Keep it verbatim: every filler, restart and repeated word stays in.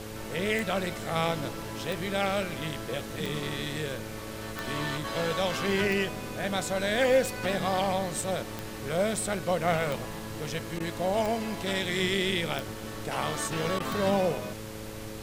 Et dans les crânes, j'ai vu la liberté. Vivre danger est ma seule espérance, le seul bonheur que j'ai pu conquérir, car sur les flots